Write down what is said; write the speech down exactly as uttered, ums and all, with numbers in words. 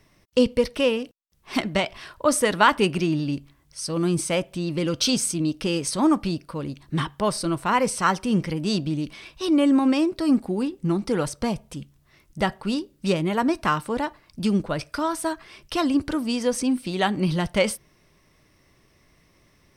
E perché? Beh, osservate i grilli. Sono insetti velocissimi che sono piccoli, ma possono fare salti incredibili e nel momento in cui non te lo aspetti. Da qui viene la metafora di un qualcosa che all'improvviso si infila nella testa.